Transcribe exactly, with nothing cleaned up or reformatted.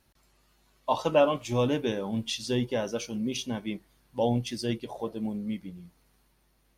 آخه برام جالبه اون چیزایی که ازشون میشنویم با اون چیزایی که خودمون میبینیم.